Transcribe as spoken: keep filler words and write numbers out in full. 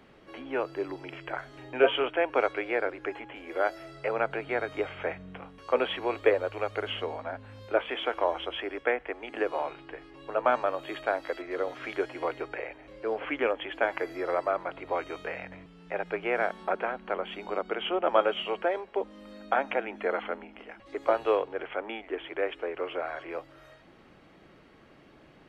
Dio dell'umiltà. Nello stesso tempo la preghiera ripetitiva è una preghiera di affetto. Quando si vuol bene ad una persona, la stessa cosa si ripete mille volte. Una mamma non si stanca di dire a un figlio ti voglio bene, e un figlio non si stanca di dire alla mamma ti voglio bene. È la preghiera adatta alla singola persona, ma allo stesso tempo anche all'intera famiglia. E quando nelle famiglie si recita il rosario,